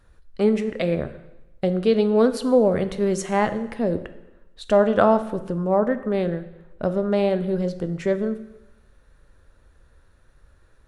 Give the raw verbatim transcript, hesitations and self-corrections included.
injured air, and getting once more into his hat and coat, started off with the martyred manner of a man who has been driven